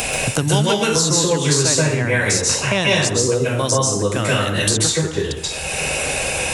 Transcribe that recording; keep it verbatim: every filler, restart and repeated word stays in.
At the, the moment, moment the soldier was sighting Marius, his hand was loaded on the muzzle of the gun and obstructed it.